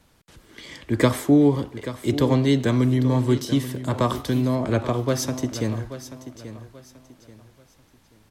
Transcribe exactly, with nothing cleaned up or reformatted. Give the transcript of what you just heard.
Le carrefour est orné d'un monument votif appartenant à la paroisse Saint-Étienne.